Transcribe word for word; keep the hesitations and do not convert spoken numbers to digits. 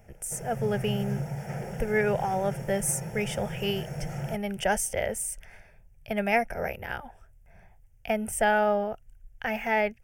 of living through all of this racial hate and injustice in America right now. And so I had